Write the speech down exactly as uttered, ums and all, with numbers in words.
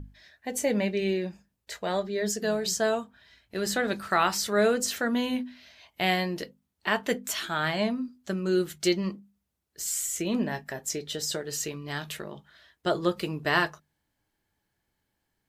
I'd say maybe twelve years ago or so. It was sort of a crossroads for me. And at the time, the move didn't seem that gutsy. It just sort of seemed natural. But looking back,